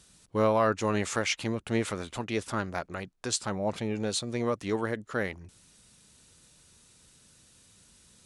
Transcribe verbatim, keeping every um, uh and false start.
Well, our Johnny Fresh came up to me for the twentieth time that night, this time wanting to know something about the overhead crane.